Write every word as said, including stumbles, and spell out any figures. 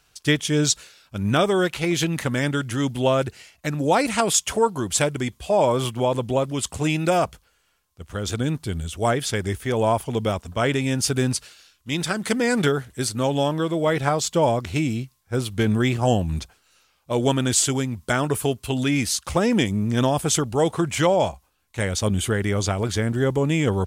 stitches. Another occasion, Commander drew blood, and White House tour groups had to be paused while the blood was cleaned up. The president and his wife say they feel awful about the biting incidents. Meantime, Commander is no longer the White House dog. He has been rehomed. A woman is suing Bountiful Police, claiming an officer broke her jaw. K S L News Radio's Alexandria Bonilla reports.